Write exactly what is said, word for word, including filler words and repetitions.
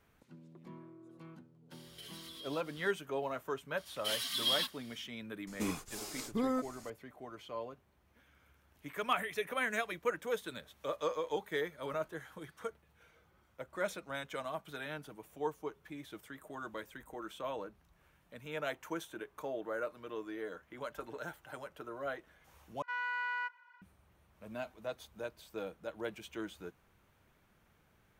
Eleven years ago, when I first met Cy, the rifling machine that he made is a piece of three-quarter by three-quarter solid. He come out here. He said, "Come out here and help me put a twist in this." Uh, uh, uh, okay. I went out there. We put a crescent wrench on opposite ends of a four-foot piece of three-quarter by three-quarter solid, and he and I twisted it cold right out in the middle of the air. He went to the left. I went to the right. One, and that that's that's the that registers the